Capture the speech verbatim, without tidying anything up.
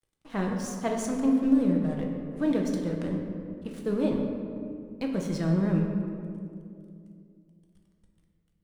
The house had a something familiar about it. Windows stood open. He flew in. It was his own room.